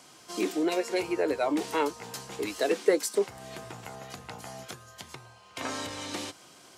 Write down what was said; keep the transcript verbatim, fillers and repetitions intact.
Y una vez elegida le damos a editar el texto.